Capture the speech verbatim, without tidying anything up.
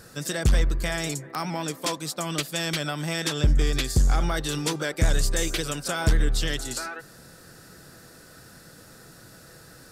Until that paper came, I'm only focused on the fam and I'm handling business. I might just move back out of state cause I'm tired of the trenches.